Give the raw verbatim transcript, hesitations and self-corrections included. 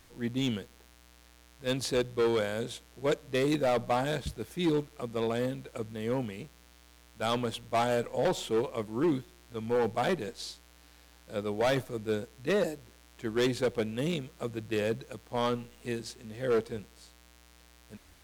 redeem it. Then said Boaz, what day thou buyest the field of the land of Naomi, thou must buy it also of Ruth the Moabitess, uh, the wife of the dead, to raise up a name of the dead upon his inheritance.